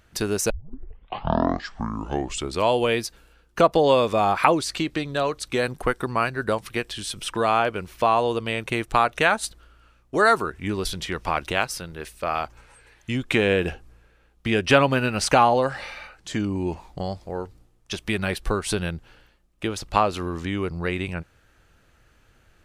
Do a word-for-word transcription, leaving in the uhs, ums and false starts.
to this episode for your host as always. Couple of uh, housekeeping notes. Again, quick reminder, don't forget to subscribe and follow the Man Cave Podcast wherever you listen to your podcasts. And if uh, you could be a gentleman and a scholar to, well, or just be a nice person and give us a positive review and rating on